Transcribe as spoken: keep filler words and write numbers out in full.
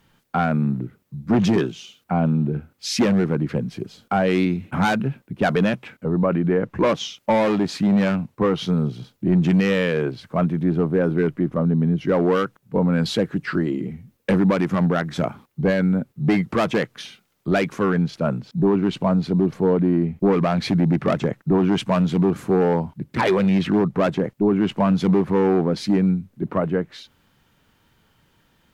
and bridges and Seine River defenses. I had the cabinet, everybody there, plus all the senior persons, the engineers, quantities of various people from the Ministry of Work, Permanent Secretary, everybody from Bragsa. Then big projects, like for instance, those responsible for the World Bank C D B project, those responsible for the Taiwanese Road project, those responsible for overseeing the projects